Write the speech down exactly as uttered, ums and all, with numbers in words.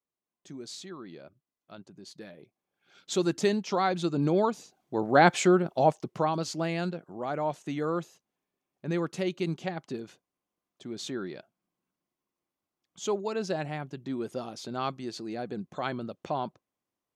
to Assyria unto this day. So the ten tribes of the north were raptured off the promised land, right off the earth, and they were taken captive to Assyria. So what does that have to do with us? And obviously, I've been priming the pump